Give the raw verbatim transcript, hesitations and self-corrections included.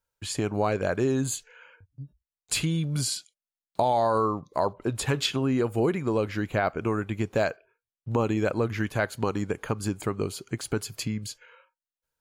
understand why that is. Teams are are intentionally avoiding the luxury cap in order to get that money, that luxury tax money that comes in from those expensive teams.